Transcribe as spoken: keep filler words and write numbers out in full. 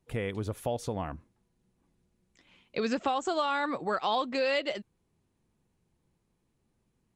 Okay, it was a false alarm. It was a false alarm. We're all good.